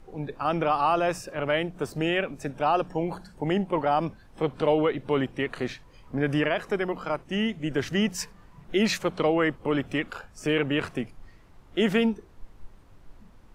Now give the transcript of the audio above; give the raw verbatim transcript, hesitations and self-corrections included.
und anderer Anlässe erwähnt, dass mir ein zentraler Punkt von meinem Programm Vertrauen in die Politik ist. In einer direkten Demokratie wie der Schweiz ist Vertrauen in die Politik sehr wichtig. Ich finde,